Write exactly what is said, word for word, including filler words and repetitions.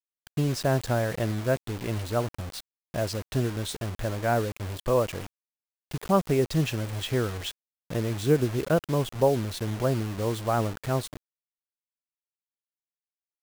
keen satire and invective in his eloquence, as of tenderness and panegyric in his poetry. He caught the attention of his hearers, and exerted the utmost boldness in blaming those violent counsels